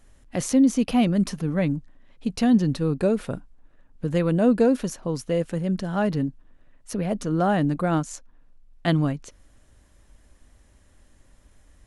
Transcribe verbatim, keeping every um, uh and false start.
As soon as he came into the ring, he turned into a gopher, but there were no gopher's holes there for him to hide in, so he had to lie in the grass and wait.